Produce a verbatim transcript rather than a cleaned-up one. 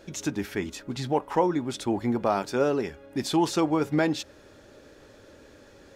to defeat, which is what Crowley was talking about earlier. It's also worth mentioning